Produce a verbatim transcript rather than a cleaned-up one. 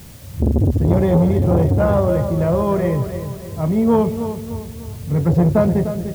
señores ministros de Estado, legisladores, amigos, representantes